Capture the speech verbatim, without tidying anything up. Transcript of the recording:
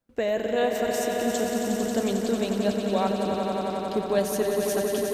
per far sì che un certo comportamento venga attuato, che può essere del sacchettaggio.